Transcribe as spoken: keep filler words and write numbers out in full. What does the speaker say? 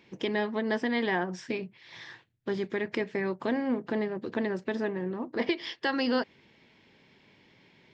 que no, pues no hacen helado, sí. Oye, pero qué feo con, con, esa- con esas personas, ¿no? Tu amigo